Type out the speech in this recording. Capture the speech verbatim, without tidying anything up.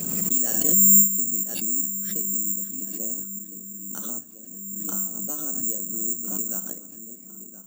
Il a terminé ses études préuniversitaires à Barabiago et Varennes.